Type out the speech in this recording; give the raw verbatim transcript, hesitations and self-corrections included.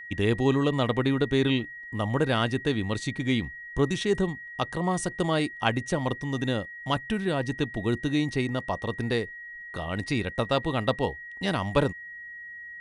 ഇതേപോലുള്ള നടപടിയുടെ പേരിൽ നമ്മുടെ രാജ്യത്തെ വിമർശിക്കുകയും പ്രതിഷേധം അക്രമാസക്തമായി അടിച്ചമർത്തുന്നതിന് മറ്റൊരു രാജ്യത്തെ പുകഴ്ത്തുകയും ചെയ്യുന്ന പത്രത്തിന്റെ കാണിച്ച ഇരട്ടത്താപ്പ് കണ്ടപ്പോ ഞാൻ അമ്പരന്നു.